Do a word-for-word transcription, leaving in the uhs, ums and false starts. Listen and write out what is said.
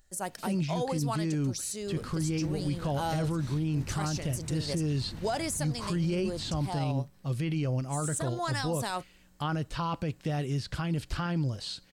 It's like I always wanted to pursue to create what we call evergreen content. This is what is something you create that you something, a video, an article, a book out on a topic that is kind of timeless.